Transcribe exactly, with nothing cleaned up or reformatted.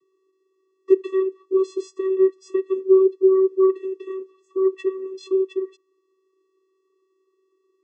The tank was a standard Second World War working tank for German soldiers.